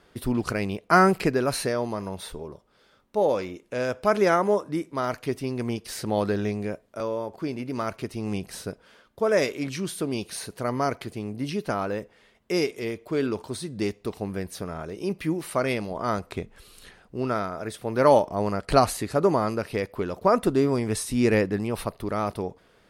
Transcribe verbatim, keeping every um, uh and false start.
i tool ucraini, anche della S E O ma non solo. Poi eh, parliamo di marketing mix modeling, eh, quindi di marketing mix. Qual è il giusto mix tra marketing digitale e eh, quello cosiddetto convenzionale? In più faremo anche una, risponderò a una classica domanda che è quella: quanto devo investire del mio fatturato